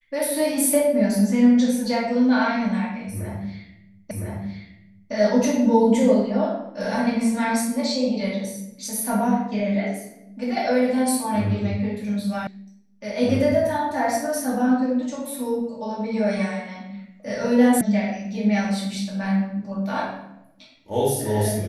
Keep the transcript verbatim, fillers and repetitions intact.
Ve suyu hissetmiyorsun. Senin vücut sıcaklığında aynı Hı neredeyse. hı. Hı. Ee, o çok boğucu oluyor. Ee, hani biz Mersin'de şey gireriz. İşte sabah gireriz. Bir de öğleden sonra girme Hmm. kültürümüz var. Ee, Ege'de de Hmm. tam tersi böyle sabahın köründe çok soğuk olabiliyor yani. Ee, öğlen gir- girmeye alışmıştım ben burada. Olsun olsun. Ee,